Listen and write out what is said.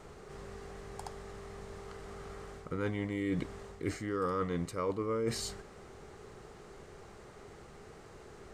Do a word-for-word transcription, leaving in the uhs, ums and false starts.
And then you need, if you're on Intel device,